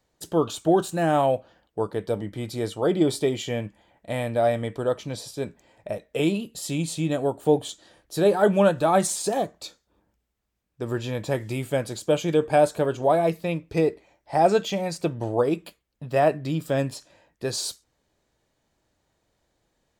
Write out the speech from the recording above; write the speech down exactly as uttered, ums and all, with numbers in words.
Pittsburgh Sports Now, work at W P T S radio station, and I am a production assistant at A C C Network. Folks, today I want to dissect the Virginia Tech defense, especially their pass coverage, why I think Pitt has a chance to break that defense despite